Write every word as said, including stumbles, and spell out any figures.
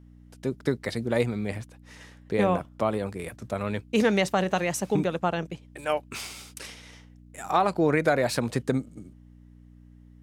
Ty- tykkäsin kyllä Ihmemiehestä pienellä paljonkin. Ja, tota, no, niin, Ihmemies vai Ritariassa, kumpi oli parempi? No, alkuun Ritariassa, mutta sitten